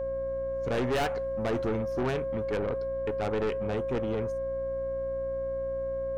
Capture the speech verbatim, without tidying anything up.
Fraideak baitu egin zuen Mikelot, eta bere nahikerien